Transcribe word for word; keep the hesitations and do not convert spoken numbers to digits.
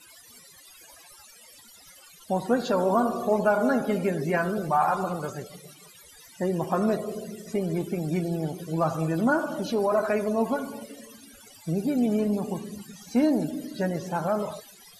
Осылайша оған қолдарынан келген зиянның барлығын жасайды. Ей Мұхаммед, сен ертең еліңнен қуыласың деді ма? Кеше Уарақа ибн Науфал, неге мен елімнен қуылдым? Сен және саған